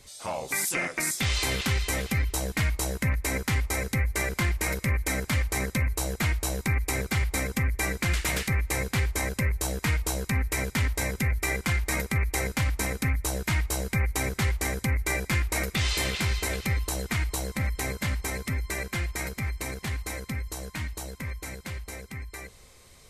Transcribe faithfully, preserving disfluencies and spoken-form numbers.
House sex.